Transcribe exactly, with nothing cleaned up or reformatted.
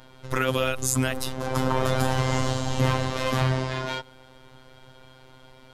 Право знать.